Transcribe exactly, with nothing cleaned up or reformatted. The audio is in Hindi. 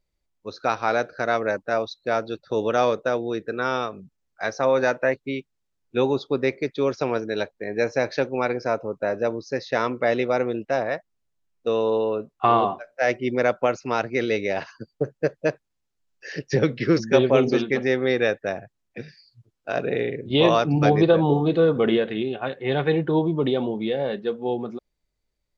उसका हालत खराब रहता है, उसका जो थोबरा होता है वो इतना ऐसा हो जाता है कि लोग उसको देख के चोर समझने लगते हैं, जैसे अक्षय कुमार के साथ होता है जब उससे श्याम पहली बार मिलता है तो वो हाँ लगता है कि मेरा पर्स मार के ले गया जबकि उसका बिल्कुल पर्स उसके बिल्कुल। जेब में ही रहता है। अरे ये बहुत फनी मूवी था, था। मूवी तो ये बढ़िया थी। हाँ, हेरा फेरी टू भी बढ़िया मूवी है, जब वो मतलब